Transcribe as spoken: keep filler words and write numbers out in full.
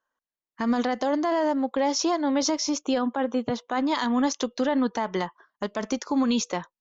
Amb el retorn de la democràcia només existia un partit a Espanya amb una estructura notable: el Partit Comunista.